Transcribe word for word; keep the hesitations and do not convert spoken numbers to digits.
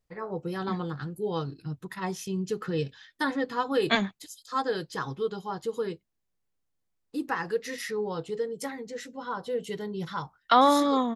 让我不要那么难过，呃，不开心就可以。但是他会，嗯就是他的角度的话，就会一百个支持我，觉得你家人就是不好，就是觉得你好，就是哦